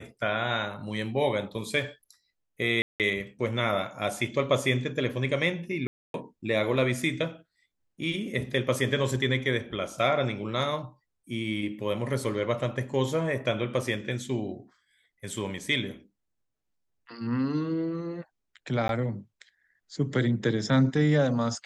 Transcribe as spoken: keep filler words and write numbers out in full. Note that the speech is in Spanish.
está muy en boga. Entonces, eh, pues nada, asisto al paciente telefónicamente y luego le hago la visita y este, el paciente no se tiene que desplazar a ningún lado y podemos resolver bastantes cosas estando el paciente en su, en su domicilio. Mm, claro, súper interesante y además